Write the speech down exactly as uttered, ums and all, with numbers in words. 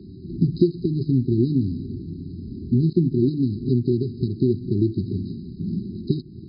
Aquí tenemos un problema. No es un problema entre dos partidos políticos.